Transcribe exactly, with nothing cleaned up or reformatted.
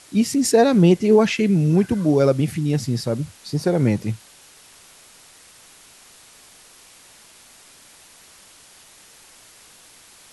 E, sinceramente, eu achei muito boa. Ela bem fininha assim, sabe? Sinceramente.